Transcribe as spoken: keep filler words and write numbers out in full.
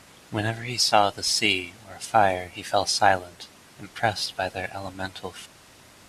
Whenever he saw the sea or fire he fell silent, impressed by their elemental force.